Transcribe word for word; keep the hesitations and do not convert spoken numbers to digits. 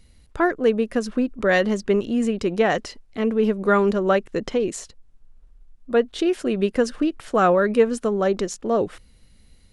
partly because wheat bread has been easy to get and we have grown to like the taste, but chiefly because wheat flour gives the lightest loaf.